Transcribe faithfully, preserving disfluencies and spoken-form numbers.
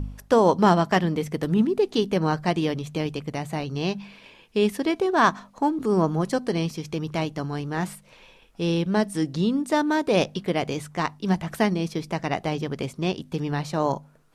と、まあわかるんですけど、耳で聞いてもわかるようにしておいてくださいね。えー、それでは本文をもうちょっと練習してみたいと思います。えー、まず銀座までいくらですか？今たくさん練習したから大丈夫ですね。言ってみましょう。